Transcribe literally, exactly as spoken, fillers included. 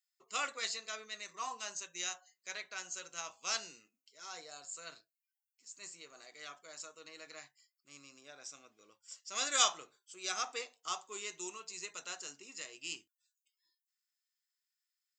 Third question का भी मैंने रॉन्ग आंसर दिया, करेक्ट आंसर था वन। क्या यार सर, किसने सीए बनाया? क्या आपको ऐसा तो नहीं लग रहा है? नहीं नहीं नहीं यार, ऐसा मत बोलो, समझ रहे हो आप लोग? सो यहाँ पे आपको ये दोनों चीजें पता चलती जाएगी।